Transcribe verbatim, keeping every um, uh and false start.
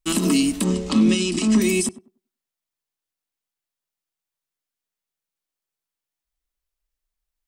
I may be crazy.